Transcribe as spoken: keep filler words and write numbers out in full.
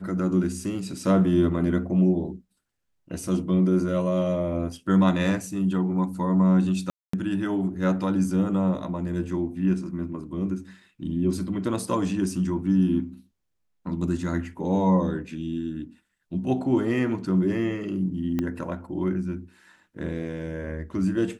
época da adolescência, sabe? A maneira como essas bandas elas permanecem, de alguma forma a gente está sempre reu- reatualizando a, a maneira de ouvir essas mesmas bandas. E eu sinto muita nostalgia, assim, de ouvir as bandas de hardcore, de um pouco emo também, e aquela coisa. É, inclusive, é, tipo,